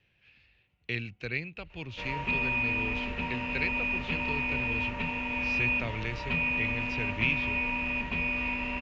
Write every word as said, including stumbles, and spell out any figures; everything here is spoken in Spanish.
el treinta por ciento del negocio, el treinta por ciento de este negocio se establece en el servicio.